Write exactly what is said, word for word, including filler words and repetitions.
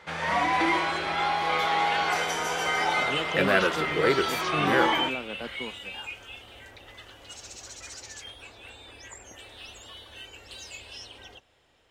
And that is the greatest miracle.